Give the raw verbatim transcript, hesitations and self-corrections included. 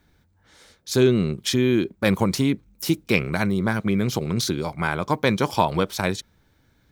ซึ่งชื่อเป็นคนที่ที่เก่งด้านนี้มากมีหนังส่งหนังสือออกมาแล้วก็เป็นเจ้าของเว็บไซต์